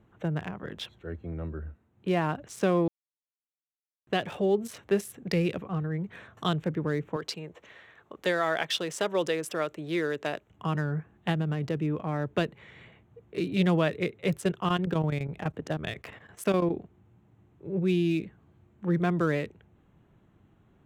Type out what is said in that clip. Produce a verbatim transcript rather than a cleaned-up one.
than the average. Striking number. Yeah, so that holds this day of honoring on February fourteenth. There are actually several days throughout the year that honor M M I W R, but you know what? It, it's an ongoing epidemic. So we remember it